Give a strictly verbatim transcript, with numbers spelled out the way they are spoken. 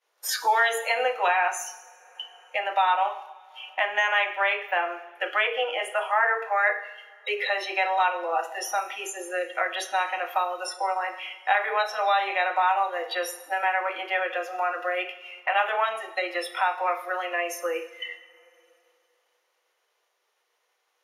scores in the glass, in the bottle, and then I break them. The breaking is the harder part because you get a lot of loss. There's some pieces that are just not going to follow the score line. Every once in a while you got a bottle that just, no matter what you do, it doesn't want to break. And other ones, they just pop off really nicely.